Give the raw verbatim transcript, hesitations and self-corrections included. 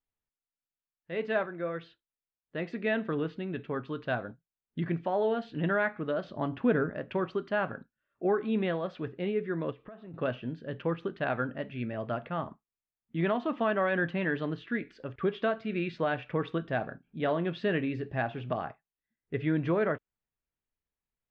Hey tavern goers! Thanks again for listening to Torchlit Tavern. You can follow us and interact with us on Twitter at Torchlit Tavern, or email us with any of your most pressing questions at torchlittavern at gmail dot com. You can also find our entertainers on the streets of twitch.tv slash torchlittavern, yelling obscenities at passersby. If you enjoyed our